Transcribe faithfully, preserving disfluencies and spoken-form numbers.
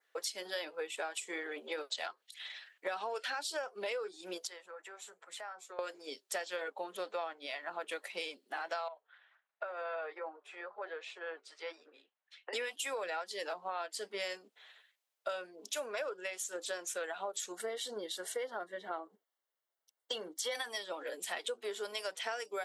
签证也会需要去 renew 这样。然后它是没有移民这一说，就是不像说你在这儿工作多少年，然后就可以拿到呃永居或者是直接移民。因为据我了解的话，这边嗯就没有类似的政策，然后除非是你是非常非常顶尖的那种人才，就比如说那个 Telegram